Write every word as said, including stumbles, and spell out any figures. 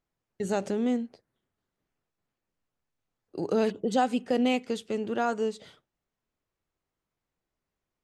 Exatamente. O- eh, Já vi canecas penduradas.